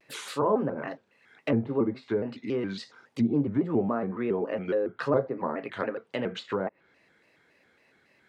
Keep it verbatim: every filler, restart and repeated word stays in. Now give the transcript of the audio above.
from that. And to what extent is the individual mind real and the collective mind a kind of an abstract